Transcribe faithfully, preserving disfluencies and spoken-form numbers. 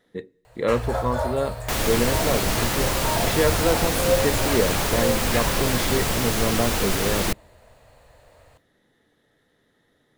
Bir ara toplantıda söylemek lazım. Çünkü iş hayatı zaten stresli ya. Yani yaptığım işi en azından ben öyle